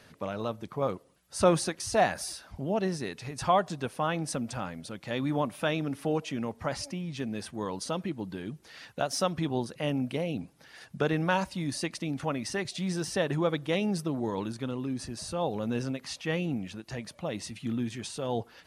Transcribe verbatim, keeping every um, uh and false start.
but I love the quote. So success, what is it? It's hard to define sometimes, okay? We want fame and fortune or prestige in this world. Some people do. That's some people's end game. But in Matthew sixteen twenty-six, Jesus said, whoever gains the world is going to lose his soul. And there's an exchange that takes place if you lose your soul